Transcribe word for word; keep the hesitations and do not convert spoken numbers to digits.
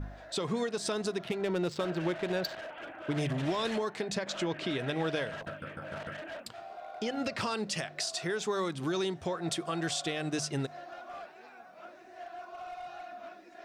So who are the sons of the kingdom and the sons of wickedness? We need one more contextual key, and then we're there. In the context, here's where it's really important to understand this in the